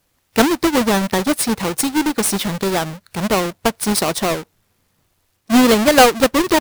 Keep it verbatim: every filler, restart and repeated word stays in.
咁亦都會讓第一次投資於呢個市場嘅人感到不知所措。二零一六日本嘅